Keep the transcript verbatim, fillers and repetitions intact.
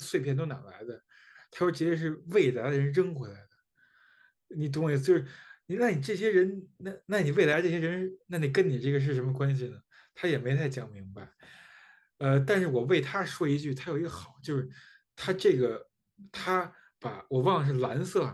碎片都哪来的？他说这些是未来的人扔回来的。你懂我意思？就是你，那你这些人，那那你未来这些人，那你跟你这个是什么关系呢？他也没太讲明白。呃，但是我为他说一句，他有一个好，就是他这个他把我忘了是蓝色